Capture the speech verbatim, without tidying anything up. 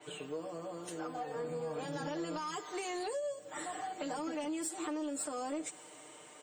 يلا غني بعتلي. الأمر يعني سبحان اللي مصورك.